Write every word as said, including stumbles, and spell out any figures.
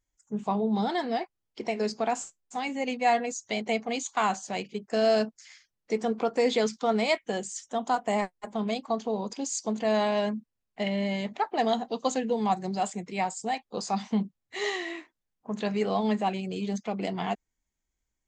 em forma humana, né? Que tem dois corações, ele viaja no es- tempo e no espaço. Aí fica tentando proteger os planetas, tanto a Terra também, contra outros, contra é, problemas, forças do mal, digamos assim, entre aspas, né? Ou só contra vilões, alienígenas, problemáticos.